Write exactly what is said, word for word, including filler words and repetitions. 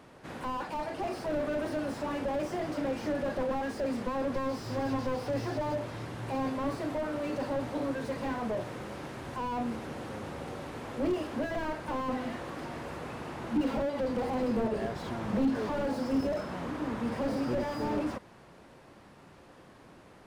Uh, advocate for the rivers in the Swanee Basin to make sure that the water stays boatable, swimmable, fishable, and most importantly, to hold polluters accountable. Um, we, we're not um, beholden to anybody because we get, because we get our money